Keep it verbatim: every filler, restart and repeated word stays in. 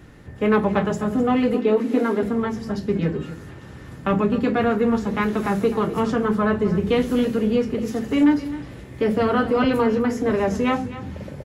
και να αποκατασταθούν όλοι οι δικαιούχοι και να βρεθούν μέσα στα σπίτια τους. Από εκεί και πέρα ο Δήμος θα κάνει το καθήκον όσον αφορά τις δικές του λειτουργίες και τις ευθύνες και θεωρώ ότι όλοι μαζί με συνεργασία